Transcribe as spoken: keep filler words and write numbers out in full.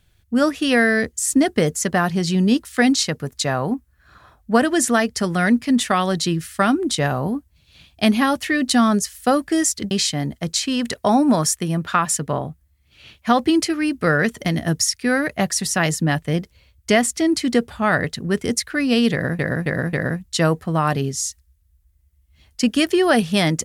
We'll hear snippets about his unique friendship with Joe, what it was like to learn contrology from Joe, and how through John's focused nation achieved almost the impossible, helping to rebirth an obscure exercise method destined to depart with its creator, Joe Pilates. To give you a hint